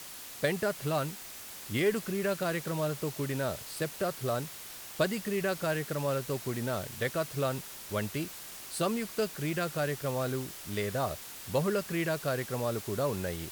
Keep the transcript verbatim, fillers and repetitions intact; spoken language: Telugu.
పెంటాథ్లాన్, ఏడు క్రీడా కార్యక్రమాలతో కూడిన సెప్టాథ్లాన్, పది క్రీడా కార్యక్రమాలతో కూడిన డెకాథ్లాన్ వంటి సంయుక్త క్రీడా కార్యక్రమాలు లేదా బహుళ క్రీడా కార్యక్రమాలు కూడా ఉన్నాయి.